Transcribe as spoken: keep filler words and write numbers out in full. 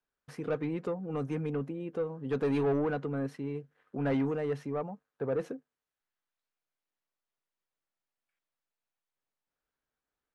así rapidito, unos diez minutitos. Yo te digo una, tú me decís una y una y así vamos. ¿Te parece?